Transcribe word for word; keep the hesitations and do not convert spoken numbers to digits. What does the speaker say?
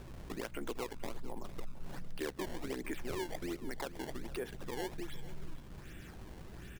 δηλαδή αυτό είναι το πρώτο παράδειγμα με αυτό. Και επίσης η Γενική Συνέλευση με κάποιες πολιτικές εκδόσεις